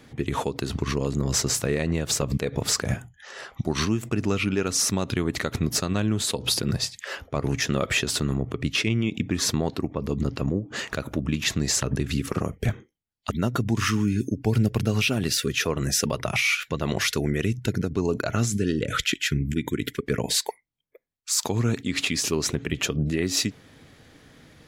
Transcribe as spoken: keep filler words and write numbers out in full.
Переход из буржуазного состояния в совдеповское. Буржуев предложили рассматривать как национальную собственность, порученную общественному попечению и присмотру, подобно тому, как публичные сады в Европе. Однако буржуи упорно продолжали свой черный саботаж, потому что умереть тогда было гораздо легче, чем выкурить папироску. Скоро их числилось наперечет десять,